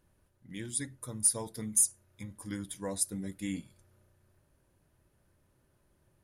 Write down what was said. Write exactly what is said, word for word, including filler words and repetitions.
Music consultants include Rusty McGee.